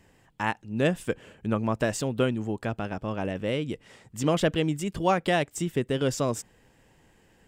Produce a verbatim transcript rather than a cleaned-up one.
à neuf, une augmentation d'un nouveau cas par rapport à la veille. Dimanche après-midi, trois cas actifs étaient recensés.